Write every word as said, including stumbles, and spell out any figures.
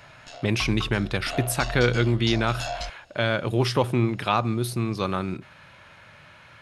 Menschen nicht mehr mit der Spitzhacke irgendwie nach äh, Rohstoffen graben müssen, sondern